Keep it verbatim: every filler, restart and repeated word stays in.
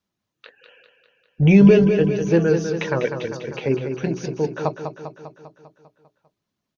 Newman and Zimmer's characters became a principal couple.